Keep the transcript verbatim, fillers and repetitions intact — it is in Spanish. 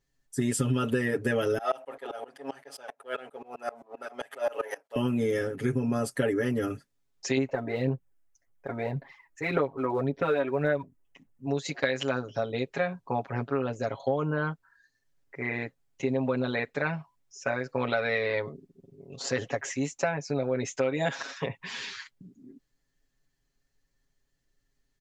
Sí, son más de, de baladas porque las últimas que sacó eran como una, una mezcla de reggaetón y el ritmo más caribeño. Sí, también, también. Sí, lo, lo bonito de alguna música es la, la letra, como por ejemplo las de Arjona, que tienen buena letra, ¿sabes? Como la de, no sé, El taxista, es una buena historia.